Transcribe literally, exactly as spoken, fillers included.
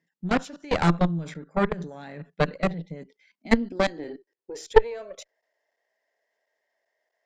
Much of the album was recorded live but edited and blended with studio material.